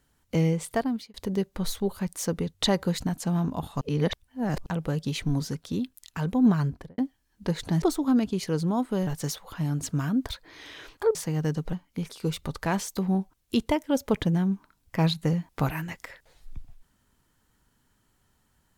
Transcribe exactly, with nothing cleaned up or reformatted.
Staram się wtedy posłuchać sobie czegoś, na co mam ochotę, albo jakiejś muzyki, albo mantry. Dość często posłucham jakiejś rozmowy, pracę słuchając mantr, albo zajadę do jakiegoś podcastu i tak rozpoczynam każdy poranek.